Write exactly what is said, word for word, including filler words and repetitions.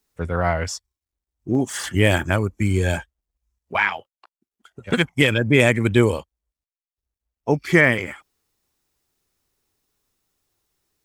for their eyes. Oof. Yeah, that would be, uh, wow. Yep. Yeah, that'd be a heck of a duo. Okay.